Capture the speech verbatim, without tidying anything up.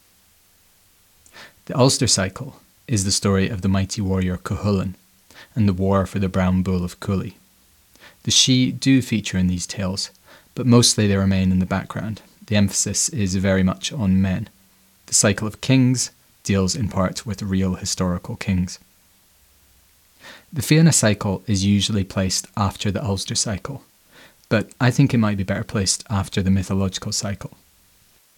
The Ulster cycle is the story of the mighty warrior Cuchulainn and the war for the brown bull of Cooley. The Sidhe do feature in these tales, but mostly they remain in the background. The emphasis is very much on men. The cycle of kings deals in part with real historical kings. The Fianna cycle is usually placed after the Ulster cycle, but I think it might be better placed after the mythological cycle.